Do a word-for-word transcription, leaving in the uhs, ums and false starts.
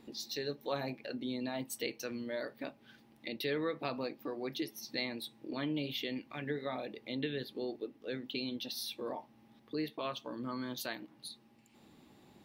to the flag of the United States of America, and to the republic for which it stands, one nation, under God, indivisible, with liberty and justice for all. Please pause for a moment of silence.